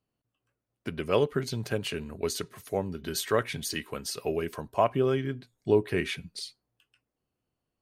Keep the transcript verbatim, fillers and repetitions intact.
The developer's intention was to perform the destruction sequence away from populated locations.